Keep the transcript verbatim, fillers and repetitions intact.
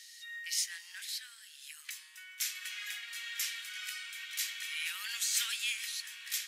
Esa no soy yo. Yo no soy esa.